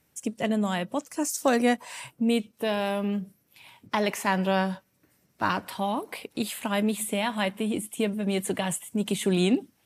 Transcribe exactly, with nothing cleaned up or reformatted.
Es gibt eine neue Podcast-Folge mit ähm, Alexandra Bartok. Ich freue mich sehr. Heute ist hier bei mir zu Gast Niki Schulin.